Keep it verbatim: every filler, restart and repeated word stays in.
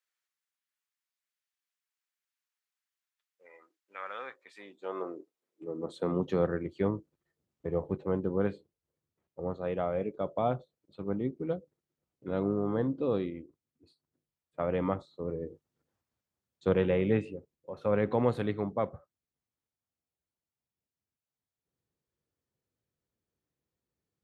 Eh, la verdad es que sí, yo no, no, no sé mucho de religión, pero justamente por eso vamos a ir a ver capaz esa película en algún momento y sabré más sobre, sobre la iglesia o sobre cómo se elige un papa.